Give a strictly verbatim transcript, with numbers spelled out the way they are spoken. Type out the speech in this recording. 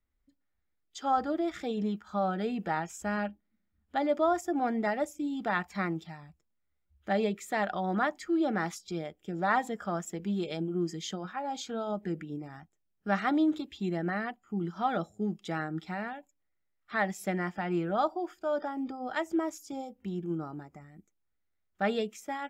چادر خیلی پاره‌ای بر سر و لباس مندرسی بر تن کرد و یک سر آمد توی مسجد که وضع کاسبی امروز شوهرش را ببیند و همین که پیرمرد پولها را خوب جمع کرد، هر سه نفری راه افتادند و از مسجد بیرون آمدند و یک سر